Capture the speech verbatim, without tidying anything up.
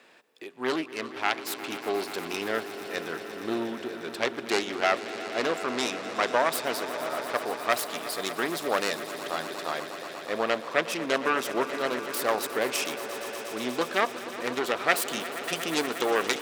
It really impacts people's demeanor and their mood, the type of day you have. I know for me, my boss has a, a couple of huskies, and he brings one in from time to time. And when I'm crunching numbers, working on an Excel spreadsheet, when you look up and there's a husky peeking in the door, making